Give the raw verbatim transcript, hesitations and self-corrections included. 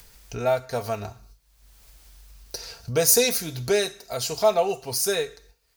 לכוונה. בסעיף י"ב השולחן ערוך פוסק